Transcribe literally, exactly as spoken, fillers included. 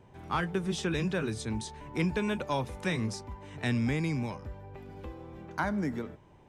artificial intelligence, Internet of Things, and many more. I'm Nikhil.